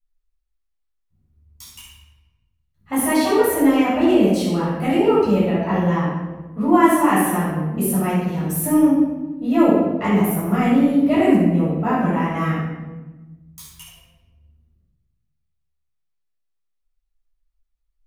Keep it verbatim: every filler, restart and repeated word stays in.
Hasashen masana ya bayyana cewa garin yau da yardar Allah ruwa za a samu bisa maki hamsin. Yau ana tsammani garin yau babu rana.